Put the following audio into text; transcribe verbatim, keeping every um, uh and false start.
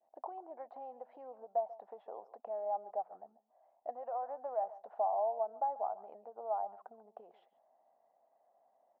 The Queen had retained a few of the best officials to carry on the government, and had ordered the rest to fall one by one into the line of communication.